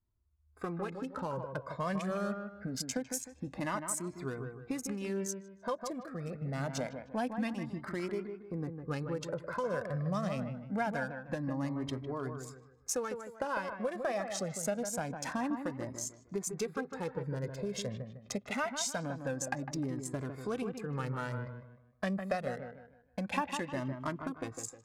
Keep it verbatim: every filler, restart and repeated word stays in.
From what he called a conjurer whose tricks he cannot see through, his muse helped him create magic. Like many, he created in the language of color and line, rather than the language of words. So I thought, what if I actually set aside time for this, this different type of meditation, to catch some of those ideas that are flitting through my mind, unfettered, and capture them on purpose.